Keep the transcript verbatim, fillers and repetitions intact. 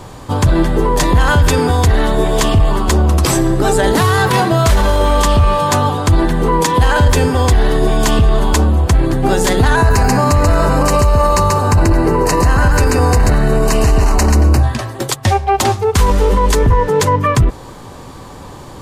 I love you more, cause I love you more, love you more, cause I love you more.